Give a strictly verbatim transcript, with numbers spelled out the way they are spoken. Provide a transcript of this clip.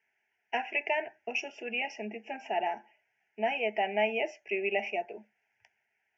Afrikan oso zuria sentitzen zara, nahi eta nahi ez pribilegiatu.